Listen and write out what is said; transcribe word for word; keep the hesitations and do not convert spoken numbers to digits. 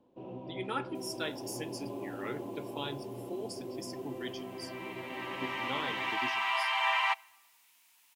The United States Census Bureau defines four statistical regions, with nine divisions.